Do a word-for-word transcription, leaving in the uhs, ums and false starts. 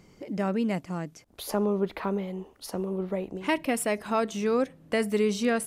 داوی نتاد. Someone would come in, someone would rape me. هر کسک هات جور دست درێژیە